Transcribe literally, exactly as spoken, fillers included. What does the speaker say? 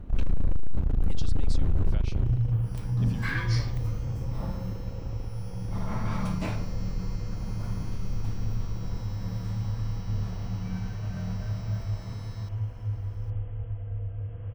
it just makes you a professional. If you really want to...